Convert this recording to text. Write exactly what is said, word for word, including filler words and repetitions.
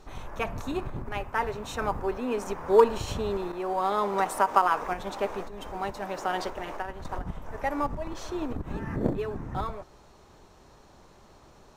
Que aqui na Itália a gente chama bolinhas de bollicine, e eu amo essa palavra. Quando a gente quer pedir um espumante no restaurante aqui na Itália, a gente fala, eu quero uma bollicine, e eu amo.